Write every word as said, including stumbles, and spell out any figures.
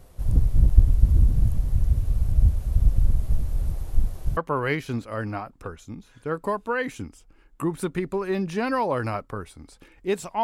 Corporations are not persons. They're corporations. Groups of people in general are not persons. It's all